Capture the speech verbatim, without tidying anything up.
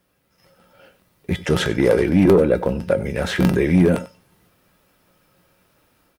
Esto sería debido a la contaminación debida